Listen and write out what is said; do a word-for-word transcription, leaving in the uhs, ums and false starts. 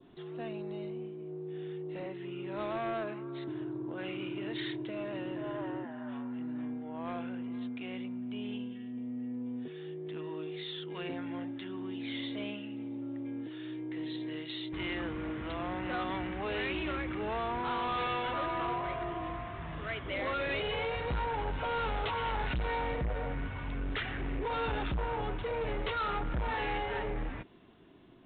fainted, heavy hearts weigh a step, and the water's getting deep. Do we swim or do we sink? 'Cause there's still a long, so, long way to go. Um, right there. We're holding our breath.